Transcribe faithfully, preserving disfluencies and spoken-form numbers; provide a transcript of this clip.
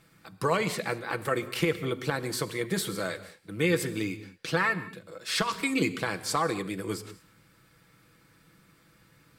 bright and, and very capable of planning something. And this was a, an amazingly planned, shockingly planned, sorry, I mean, it was